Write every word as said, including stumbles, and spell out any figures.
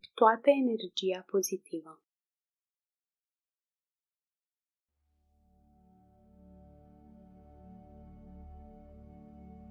toată energia pozitivă.